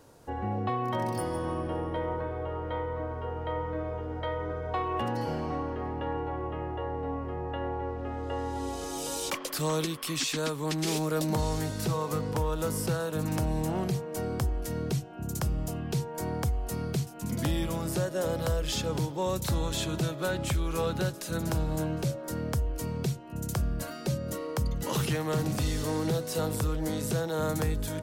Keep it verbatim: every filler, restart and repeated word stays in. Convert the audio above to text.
تاریک شب و نور ما میتابه بالا سرمون، بیرون زدن هر شب و با تو شده بدجور عادتمون. آخ که من دیوونتم، زل میزنم ای تو